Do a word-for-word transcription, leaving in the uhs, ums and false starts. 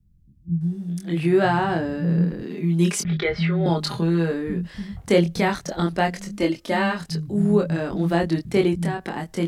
lieu à euh, une explication entre euh, telle carte impacte telle carte, ou euh, on va de telle étape à telle